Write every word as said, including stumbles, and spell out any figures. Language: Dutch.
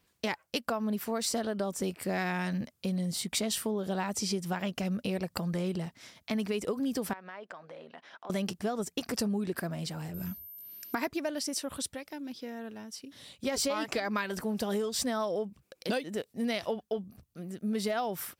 Ja, ik kan me niet voorstellen dat ik uh, in een succesvolle relatie zit waar ik hem eerlijk kan delen. En ik weet ook niet of hij mij kan delen. Al denk ik wel dat ik het er moeilijker mee zou hebben. Maar heb je wel eens dit soort gesprekken met je relatie? Jazeker, maar dat komt al heel snel op, nee. de, nee, op, op mezelf.